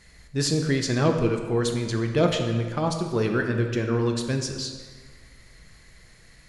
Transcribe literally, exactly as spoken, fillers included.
This increase in output, of course, means a reduction in the cost of labor and of general expenses.